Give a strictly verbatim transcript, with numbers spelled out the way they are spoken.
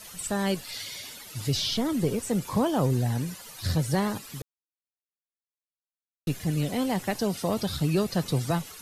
סייד, ושם בעצם כל העולם חזה, כנראה להקת ההופעות החיות הטובה